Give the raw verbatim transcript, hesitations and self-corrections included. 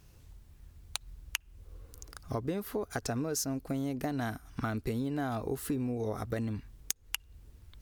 Ọbẹ̀fo Atamelson kwenye Ghana mampanyin a ofiri mu wɔ aba no mu.